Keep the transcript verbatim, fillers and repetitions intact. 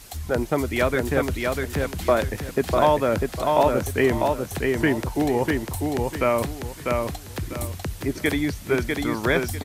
than some of the other tips, some of the other tips, but it's but all the it's all, all the same, all the same, same cool, same cool. So so so it's gonna use the, the wrist.